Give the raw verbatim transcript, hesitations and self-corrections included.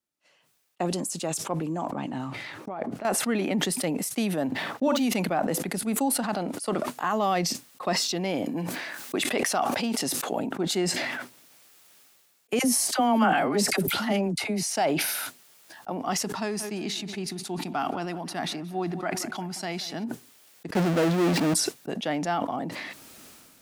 Evidence suggests probably not right now. Right, that's really interesting. Stephen, what do you think about this? Because we've also had a sort of allied question in, which picks up Peter's point, which is, is Starmer at risk of playing too safe? And I suppose the issue Peter was talking about, where they want to actually avoid the Brexit conversation because of those reasons that Jane's outlined.